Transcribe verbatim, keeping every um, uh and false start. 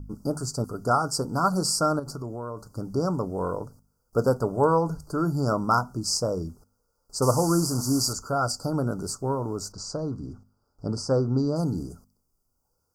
Interesting, for God sent not his Son into the world to condemn the world, but that the world through him might be saved. So the whole reason Jesus Christ came into this world was to save you, and to save me and you.